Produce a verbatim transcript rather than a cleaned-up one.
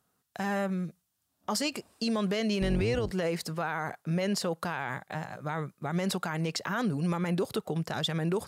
Um, als ik iemand ben die in een wereld leeft waar mensen elkaar, uh, waar, waar mensen elkaar niks aandoen, maar mijn dochter komt thuis en mijn dochter